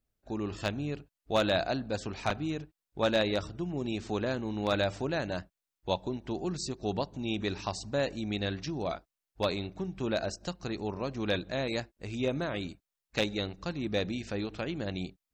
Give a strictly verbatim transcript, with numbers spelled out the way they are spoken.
أكل الخمير ولا ألبس الحبير ولا يخدمني فلان ولا فلانة، وكنت ألصق بطني بالحصباء من الجوع، وإن كنت لأستقرئ الرجل الآية هي معي كي ينقلب بي فيطعمني،